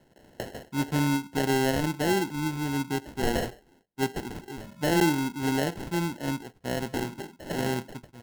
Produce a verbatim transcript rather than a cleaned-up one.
you can get around very easily in this way with very relaxing and affordable way to